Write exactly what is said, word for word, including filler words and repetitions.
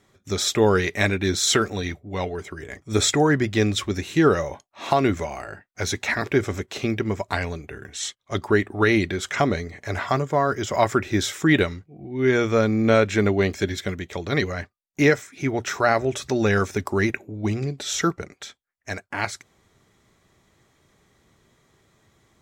the story, and it is certainly well worth reading. The story begins with the hero, Hanuvar, as a captive of a kingdom of islanders. A great raid is coming, and Hanuvar is offered his freedom, with a nudge and a wink that he's going to be killed anyway, if he will travel to the lair of the great winged serpent and ask